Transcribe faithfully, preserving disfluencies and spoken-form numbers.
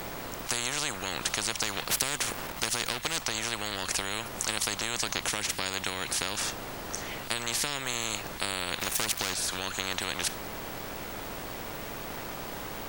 they usually won't, because if they if they if they open it, they usually won't walk through, and if they do, they'll get crushed by the door itself. And you saw me uh, in the first place walking into it and just